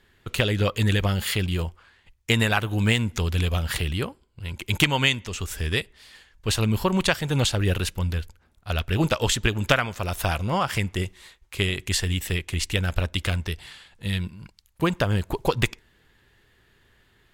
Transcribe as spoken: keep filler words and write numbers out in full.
lo que ha leído en el Evangelio, en el argumento del Evangelio? ¿En, en qué momento sucede? Pues a lo mejor mucha gente no sabría responder a la pregunta. O si preguntáramos al azar, ¿no?, a gente que, que se dice cristiana practicante, eh, cuéntame, cu- cu- de,